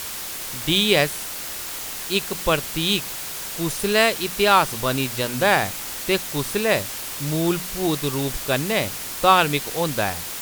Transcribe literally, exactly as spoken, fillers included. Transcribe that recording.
DS. इक प्रतीक कुसलै इतिहास बनी जंदा ऐ ते कुसलै मूलभूत रूप कन्नै धार्मिक होंदा ऐ।